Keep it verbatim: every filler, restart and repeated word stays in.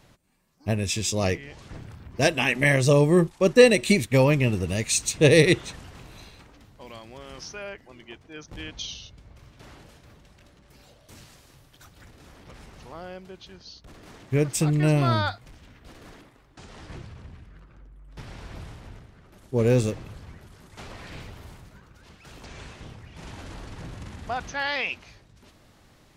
And it's just like, that nightmare's over. But then it keeps going into the next stage. Hold on one sec. Let me get this bitch. Flying bitches. Good to know. My... What is it? My tank.